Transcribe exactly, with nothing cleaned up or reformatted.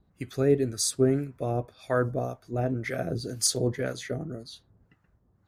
He played in the swing, bop, hard bop, Latin jazz, and soul jazz genres.